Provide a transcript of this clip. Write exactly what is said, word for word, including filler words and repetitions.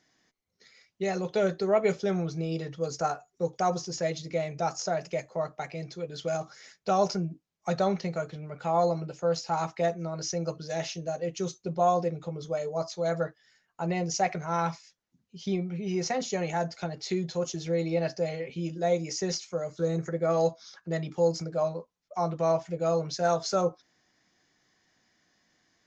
Yeah, look, the, the Robbie O'Flynn was needed was that, look, that was the stage of the game. That started to get Cork back into it as well. Dalton, I don't think I can recall him in the first half getting on a single possession, that it just, the ball didn't come his way whatsoever. And then the second half, he he essentially only had kind of two touches really in it there. He laid the assist for O'Flynn for the goal, and then he pulls in the goal on the ball for the goal himself. So